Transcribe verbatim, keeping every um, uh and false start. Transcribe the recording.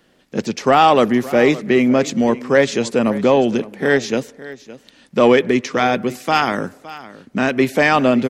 that the trial of your faith, being much more precious than of gold that perisheth, though it be tried with fire, might be found unto